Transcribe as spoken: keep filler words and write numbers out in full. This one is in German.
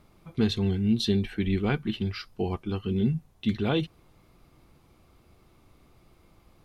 Abmessungen sind für die weiblichen Sportlerinnen die gleichen.